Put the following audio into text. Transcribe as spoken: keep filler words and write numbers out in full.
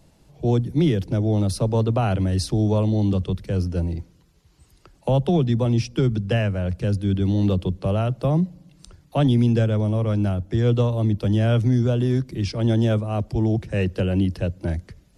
hogy miért ne volna szabad bármely szóval mondatot kezdeni. A Toldiban is több de-vel kezdődő mondatot találtam. Annyi mindenre van Aranynál példa, amit a nyelvművelők és anyanyelv ápolók helyteleníthetnek.